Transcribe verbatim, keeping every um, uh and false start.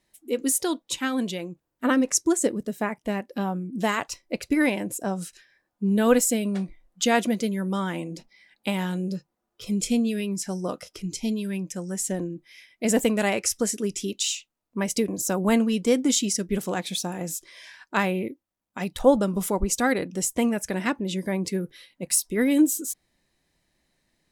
it was still challenging. And I'm explicit with the fact that um, that experience of noticing judgment in your mind and continuing to look, continuing to listen is a thing that I explicitly teach my students. So when we did the She's So Beautiful exercise, I I told them before we started, this thing that's going to happen is you're going to experience